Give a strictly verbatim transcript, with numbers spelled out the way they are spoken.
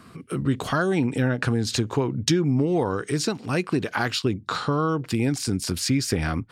requiring internet companies to, quote, do more isn't likely to actually curb the instance of C SAM